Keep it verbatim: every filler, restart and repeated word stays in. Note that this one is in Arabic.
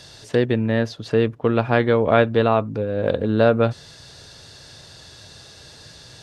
سايب الناس وسايب كل حاجة وقاعد بيلعب آه، اللعبة.